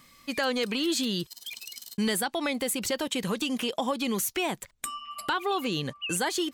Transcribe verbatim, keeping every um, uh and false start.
Viditelně blíží. Nezapomeňte si přetočit hodinky o hodinu zpět. Pavlovín. Zažijte